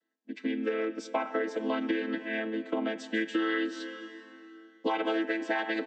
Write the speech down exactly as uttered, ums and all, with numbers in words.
between the, the spot price of London and the COMEX futures. A lot of other things happening.